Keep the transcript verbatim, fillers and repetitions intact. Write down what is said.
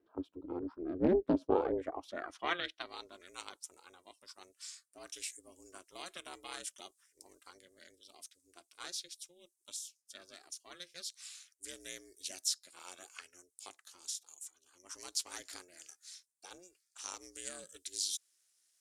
hast du gerade schon erwähnt. Das war eigentlich auch sehr erfreulich. Da waren dann innerhalb von einer Woche schon deutlich über hundert Leute dabei. Ich glaube, momentan gehen wir irgendwie so auf die hundertdreißig zu, was sehr, sehr erfreulich ist. Wir nehmen jetzt gerade einen Podcast auf. Also haben wir schon mal zwei Kanäle. Dann haben wir dieses